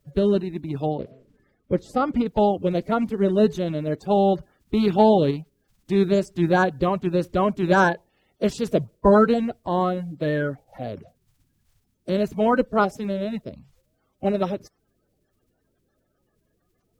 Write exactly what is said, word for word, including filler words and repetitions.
ability to be holy. Which some people, when they come to religion and they're told, be holy, do this, do that, don't do this, don't do that, it's just a burden on their head. And it's more depressing than anything. One of the